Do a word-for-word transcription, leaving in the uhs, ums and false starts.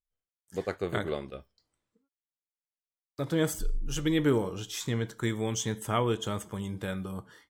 Bo tak to tak. wygląda. Natomiast, żeby nie było, że ciśniemy tylko i wyłącznie cały czas po Nintendo